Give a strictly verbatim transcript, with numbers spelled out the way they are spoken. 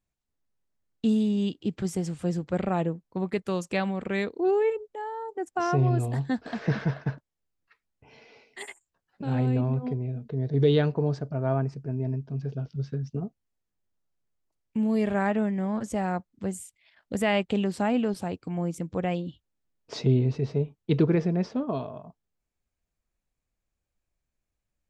Y, y pues eso fue súper raro, como que todos quedamos re, uy, no, nos Sí, vamos. no. Ay, Ay, no, qué no. miedo, qué miedo. Y veían cómo se apagaban y se prendían entonces las luces, ¿no? Muy raro, ¿no? O sea, pues, o sea, de que los hay, los hay, como dicen por ahí. Sí, sí, sí. ¿Y tú crees en eso? o-